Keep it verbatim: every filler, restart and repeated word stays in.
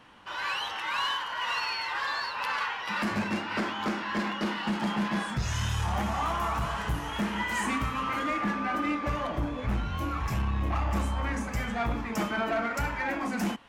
Pero la verdad queremos escuchar.